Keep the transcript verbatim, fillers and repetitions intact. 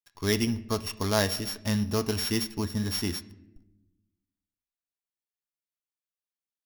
creating protocolysis and daughter cysts within the cyst.